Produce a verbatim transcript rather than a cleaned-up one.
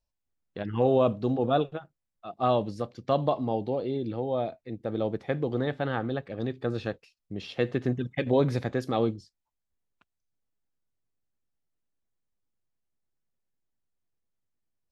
يعني هو بدون مبالغه، اه آه، بالظبط طبق موضوع ايه اللي هو انت لو بتحب اغنيه فانا هعمل لك اغاني بكذا شكل، مش حته انت بتحب ويجز فتسمع ويجز.